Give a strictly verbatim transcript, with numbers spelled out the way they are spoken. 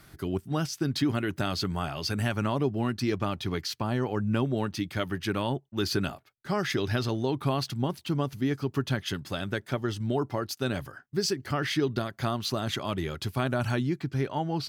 with less than two hundred thousand miles and have an auto warranty about to expire or no warranty coverage at all? Listen up. CarShield has a low-cost month-to-month vehicle protection plan that covers more parts than ever. Visit carshield dot com slash audio to find out how you could pay almost